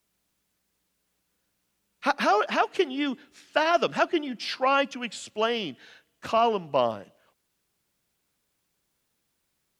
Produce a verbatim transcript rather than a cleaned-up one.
How, how, how can you fathom, how can you try to explain Columbine